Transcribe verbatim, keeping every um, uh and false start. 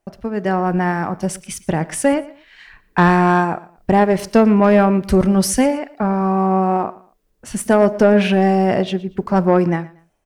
odpovedala na otázky z praxe a práve v tom mojom turnuse uh, sa stalo to, že, že vypukla vojna.